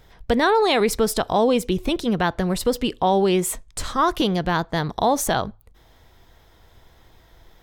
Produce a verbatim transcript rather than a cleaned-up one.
But not only are we supposed to always be thinking about them, we're supposed to be always talking about them also.